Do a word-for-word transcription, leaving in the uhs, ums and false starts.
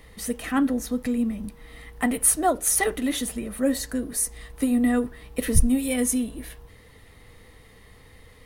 The candles were gleaming, and it smelt so deliciously of roast goose, for you know it was New Year's Eve.